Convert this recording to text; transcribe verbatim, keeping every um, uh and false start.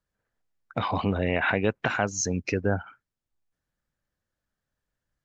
والله حاجات تحزن كده.